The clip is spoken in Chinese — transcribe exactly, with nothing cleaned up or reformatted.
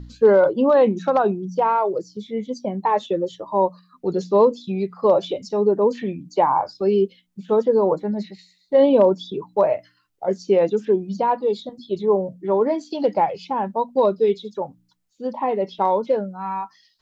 是因为你说到瑜伽，我其实之前大学的时候，我的所有体育课选修的都是瑜伽，所以你说这个我真的是深有体会。而且就是瑜伽对身体这种柔韧性的改善，包括对这种姿态的调整啊，